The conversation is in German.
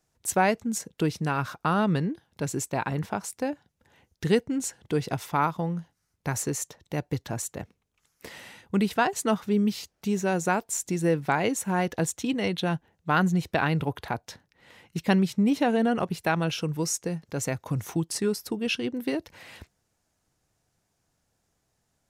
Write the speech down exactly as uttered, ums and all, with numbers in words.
Zweitens durch Nachahmen, das ist der einfachste. Drittens durch Erfahrung, das ist der bitterste. Und ich weiß noch, wie mich dieser Satz, diese Weisheit als Teenager wahnsinnig beeindruckt hat. Ich kann mich nicht erinnern, ob ich damals schon wusste, dass er Konfuzius zugeschrieben wird.